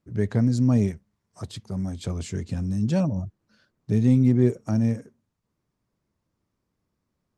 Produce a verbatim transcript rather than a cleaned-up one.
mekanizmayı açıklamaya çalışıyor kendince ama dediğin gibi hani